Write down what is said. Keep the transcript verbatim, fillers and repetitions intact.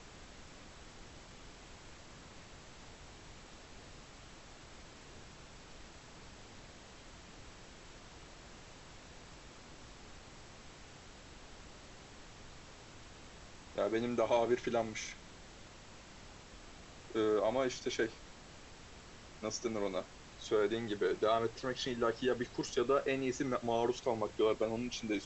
Ya benim daha A bir filanmış. Ee, ama işte şey, nasıl denir ona? Söylediğin gibi devam ettirmek için illaki ya bir kurs ya da en iyisi maruz kalmak diyorlar. Ben onun için de